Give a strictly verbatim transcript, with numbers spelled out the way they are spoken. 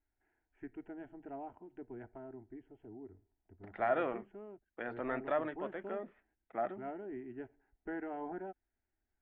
Si tú tenías un trabajo, te podías pagar un piso seguro. Te podías pagar un Claro, piso, podías podías hacer una pagar los entrada, una hipoteca, impuestos, claro. claro, y, y ya. Pero ahora